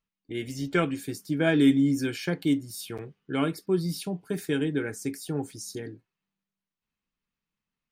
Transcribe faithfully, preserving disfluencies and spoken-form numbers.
Les visiteurs du festival élisent chaque édition leur exposition préférée de la section officielle.